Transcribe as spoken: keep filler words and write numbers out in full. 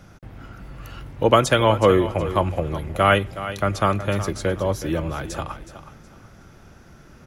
老闆請我去紅磡鴻榮街間餐廳食西多士飲奶茶